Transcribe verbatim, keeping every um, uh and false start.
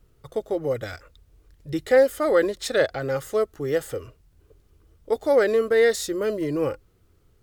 Akoko border. Di kan fa w'ani kyerɛ anafo apueɛ fam. Wokɔ w'anim bɛyɛ sima mmienu a